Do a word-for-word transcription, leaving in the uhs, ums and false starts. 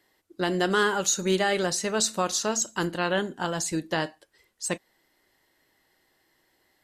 L'endemà el sobirà i les seves forces entraren a la ciutat, saquejant-la.